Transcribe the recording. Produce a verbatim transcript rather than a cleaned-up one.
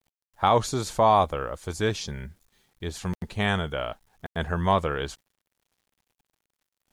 House's father, a physician, is from Canada, and her mother is